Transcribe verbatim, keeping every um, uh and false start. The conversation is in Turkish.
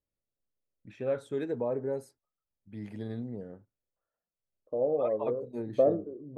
Bir şeyler söyle de bari biraz bilgilenelim ya. Tamam Var mı abi. aklında öyle bir Ben şeyler?